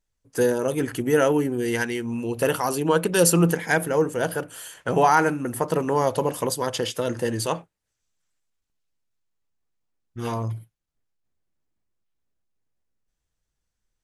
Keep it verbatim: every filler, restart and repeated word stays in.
راجل كبير قوي يعني، وتاريخ عظيم، واكيد ده سنة الحياة في الاول وفي الاخر. هو اعلن من فترة ان هو يعتبر خلاص ما عادش هيشتغل تاني، صح؟ اه.